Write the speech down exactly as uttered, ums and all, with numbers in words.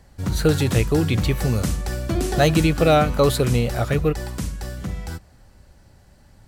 सोरजिथायखौ दिन्थिफुङो। नायगिरिफोरा गावसोरनि आखाइफोरखौ